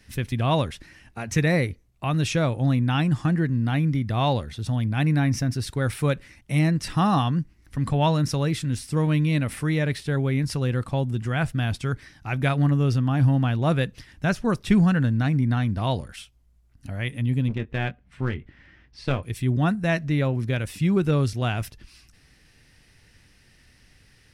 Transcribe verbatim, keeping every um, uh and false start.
fifty dollars. Uh, today on the show, only nine hundred ninety dollars. It's only ninety-nine cents a square foot. And Tom from Koala Insulation is throwing in a free attic stairway insulator called the DraftMaster. I've got one of those in my home. I love it. That's worth two hundred ninety-nine dollars. All right, and you're going to get that free. So if you want that deal, we've got a few of those left.